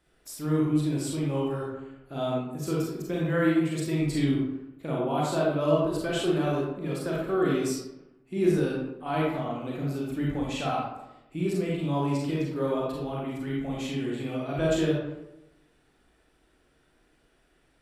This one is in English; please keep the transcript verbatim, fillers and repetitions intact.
through, who's going to swing over. Um, and so it's, it's been very interesting to kind of watch that develop, especially now that, you know, Steph Curry is, he is an icon when it comes to the three-point shot. He's making all these kids grow up to want to be three-point shooters. You know, I bet you